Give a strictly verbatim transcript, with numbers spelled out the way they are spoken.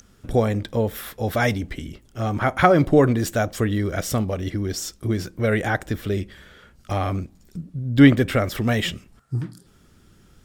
point of, of I D P. Um, how, how important is that for you as somebody who is who is very actively um, doing the transformation? Mm-hmm.